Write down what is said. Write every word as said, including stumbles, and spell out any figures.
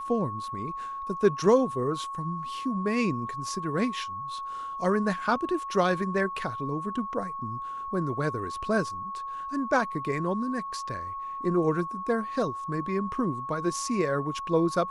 informs me that the drovers, from humane considerations, are in the habit of driving their cattle over to Brighton when the weather is pleasant, and back again on the next day, in order that their health may be improved by the sea air which blows up